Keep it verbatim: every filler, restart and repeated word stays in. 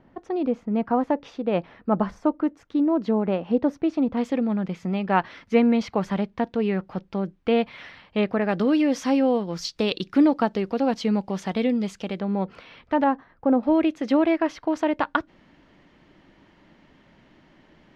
がつにですね、川崎市で、まあ、罰則付きの条例、ヘイトスピーチに対するものですねが全面施行されたということで、えー、これがどういう作用をしていくのかということが注目をされるんですけれども、ただこの法律条例が施行された後